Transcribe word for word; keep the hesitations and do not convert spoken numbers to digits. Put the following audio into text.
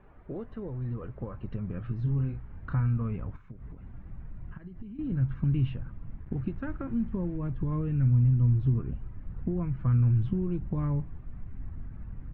Wote wawili walikuwa wakitembea vizuri kando ya ufukwe. Hadithi hii inatufundisha, ukitaka mtu au watu wawe na mwenendo mzuri, kuwa mfano mzuri kwao